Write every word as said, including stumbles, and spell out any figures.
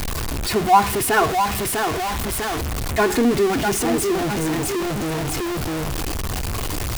to walk this out, walk this out, walk this out. God's going to do what He says He will do.